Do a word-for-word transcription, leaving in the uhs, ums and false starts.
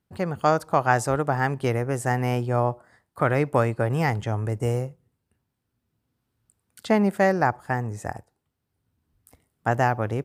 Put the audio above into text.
که میخواد کاغذها رو به هم گره بزنه یا کارهای بایگانی انجام بده؟ جنیفر لبخندی زد و درباره